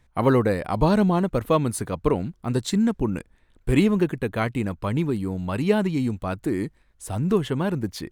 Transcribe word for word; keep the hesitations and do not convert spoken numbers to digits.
அவளோட அபாரமான பெர்ஃபாமன்ஸுக்கு அப்புறம் அந்த சின்ன பொண்ணு பெரியவங்ககிட்ட காட்டின பணிவையும் மரியாதையையும் பாத்து சந்தோஷமா இருந்துச்சு.